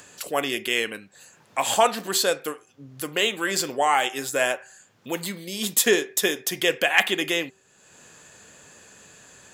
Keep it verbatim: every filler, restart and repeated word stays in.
twenty a game, and one hundred percent the, the main reason why is that when you need to, to, to get back in a game,